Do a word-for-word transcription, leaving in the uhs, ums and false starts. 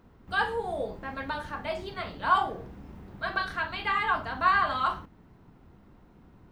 ก็ถูกแต่มันบังคับได้ที่ไหนเล่ามันบังคับไม่ได้หรอกจะบ้าเหรอ